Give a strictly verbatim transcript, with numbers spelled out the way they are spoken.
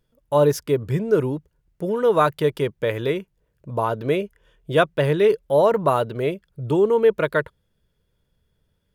और इसके भिन्न रूप पूर्ण वाक्य के पहले, बाद में या पहले और बाद में दोनों में प्रकट